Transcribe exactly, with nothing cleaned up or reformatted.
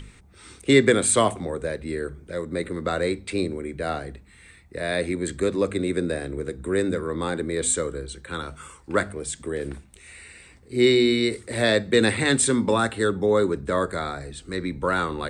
He had been a sophomore that year. That would make him about eighteen when he died. Yeah, he was good looking even then, with a grin that reminded me of Soda's, a kind of reckless grin. He had been a handsome black-haired boy with dark eyes, maybe brown like